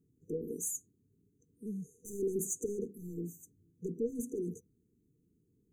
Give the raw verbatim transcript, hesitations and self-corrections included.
boys. And instead of the boys being